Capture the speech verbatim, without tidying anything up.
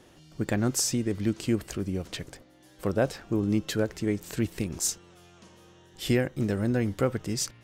we cannot see the blue cube through the object. For that, we will need to activate three things. Here in the rendering properties,